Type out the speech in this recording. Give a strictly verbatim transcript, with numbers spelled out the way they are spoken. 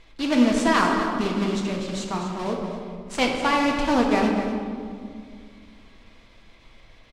Even the South, the administration's stronghold, sent fiery telegram